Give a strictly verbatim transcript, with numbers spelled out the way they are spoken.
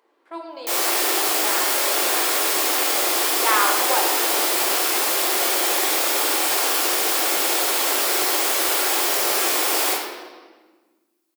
พรุ่งนี้ยาวด้วย